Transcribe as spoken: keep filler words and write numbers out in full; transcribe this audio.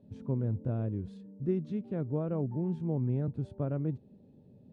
Os comentários. Dedique agora alguns momentos para meditar.